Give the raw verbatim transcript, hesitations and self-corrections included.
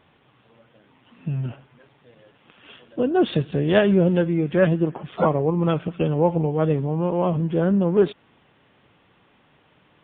والنفس يا أيها النبي جاهد الكفار والمنافقين واغلظ عليهم ومأواهم جهنم وبئس